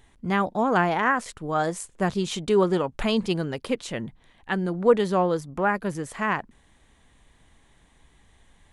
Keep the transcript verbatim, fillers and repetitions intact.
Now all I asked was that he should do a little painting in the kitchen, and the wood is all as black as his hat.